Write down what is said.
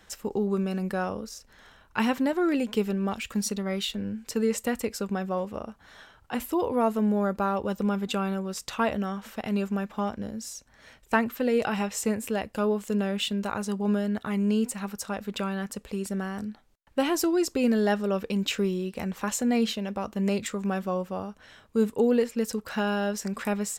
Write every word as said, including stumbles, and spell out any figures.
for all women and girls. I have never really given much consideration to the aesthetics of my vulva. I thought rather more about whether my vagina was tight enough for any of my partners. Thankfully, I have since let go of the notion that as a woman, I need to have a tight vagina to please a man. There has always been a level of intrigue and fascination about the nature of my vulva, with all its little curves and crevices